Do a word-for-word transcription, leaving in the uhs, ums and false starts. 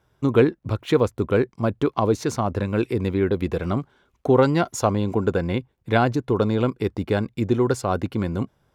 മരുന്നുകൾ, ഭക്ഷ്യവസ്തുക്കൾ, മറ്റു അവശ്യസാധനങ്ങൾ എന്നിവയുടെ വിതരണം കുറഞ്ഞ സമയം കൊണ്ട് തന്നെ രാജ്യത്തുടനീളം എത്തിക്കാൻ ഇതിലൂടെ സാധിക്കുമെന്നും